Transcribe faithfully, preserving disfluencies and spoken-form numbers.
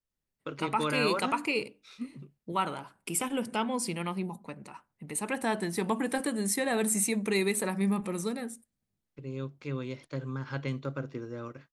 Porque Capaz por que, capaz ahora, que, guarda, quizás lo estamos y no nos dimos cuenta. Empezá a prestar atención. ¿Vos prestaste atención a ver si siempre ves a las mismas personas? creo que voy a estar más atento a partir de ahora.